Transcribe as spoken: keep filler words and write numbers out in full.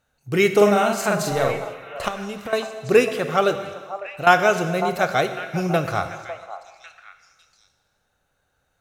ब्रिटनआ सानसेयाव थामनिफ्राय ब्रै खेबहालागै रागा जोंनायनि थाखाय मुंदांखा।